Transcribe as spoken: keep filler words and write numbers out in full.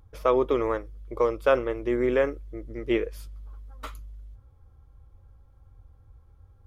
Ezagutu nuen, Gontzan Mendibilen bidez.